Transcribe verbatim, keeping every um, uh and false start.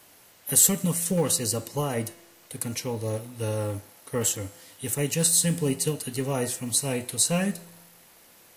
a certain force is applied to control the, the cursor. If I just simply tilt the device from side to side,